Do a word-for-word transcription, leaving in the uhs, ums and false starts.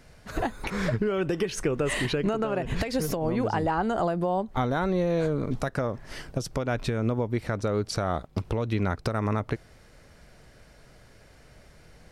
Degežské otázky však. No dobre, takže soju a ľan, lebo... A ľan je taká, dá sa povedať, novo vychádzajúca plodina, ktorá má napríklad